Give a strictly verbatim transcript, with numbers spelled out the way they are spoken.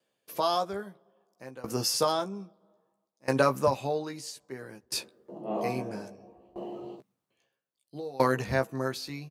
Father, and of the Son, and of the Holy Spirit. Amen. Lord, have mercy.